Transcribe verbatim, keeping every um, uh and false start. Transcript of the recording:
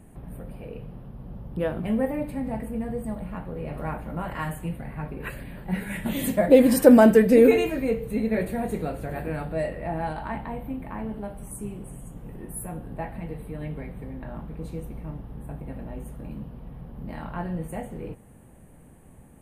for Kate. Yeah. And whether it turns out, because we know there's no happily ever after. I'm not asking for a happy ever after. Maybe just a month or two. It could even be a, you know, a tragic love story. I don't know. But uh, I, I think I would love to see some that kind of feeling break through now, because she has become something of an ice queen now, out of necessity.